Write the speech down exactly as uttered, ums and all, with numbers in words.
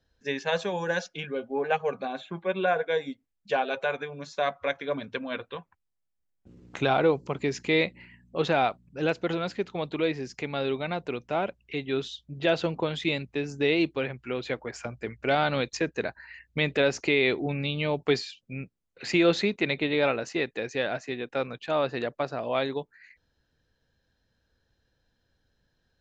de esas horas y luego la jornada es súper larga y ya a la tarde uno está prácticamente muerto. Claro, porque es que, o sea, las personas que, como tú lo dices, que madrugan a trotar, ellos ya son conscientes de, y por ejemplo, se acuestan temprano, etcétera. Mientras que un niño, pues, n- sí o sí tiene que llegar a las siete, hacia, hacia haya trasnochado, hacia haya pasado algo.